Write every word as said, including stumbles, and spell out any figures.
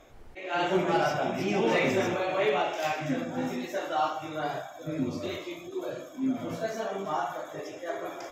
वही बात कर जैसे सर दांत गिर रहा है उसके चिंटू है उसका सर हम बात करते हैं कि क्या